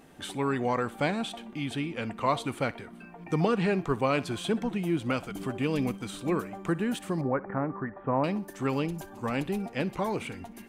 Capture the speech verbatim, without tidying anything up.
Slurry water fast, easy, and cost-effective. The Mud Hen provides a simple-to-use method for dealing with the slurry produced from wet concrete sawing, drilling, grinding, and polishing,